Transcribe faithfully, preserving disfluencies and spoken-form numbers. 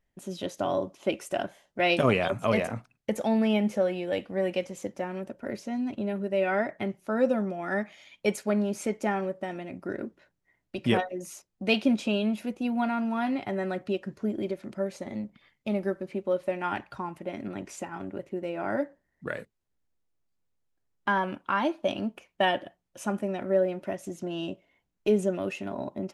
this is just all fake stuff, right? Oh yeah. It's Oh it's yeah. it's only until you like really get to sit down with a person that you know who they are. And furthermore, it's when you sit down with them in a group Yep. because they can change with you one on one and then like be a completely different person in a group of people if they're not confident and like sound with who they are. Right. Um, I think that something that really impresses me is emotional intelligence.